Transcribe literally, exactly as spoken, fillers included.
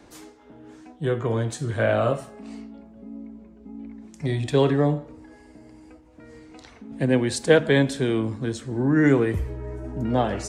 You're going to have your utility room. And then we step into this really nice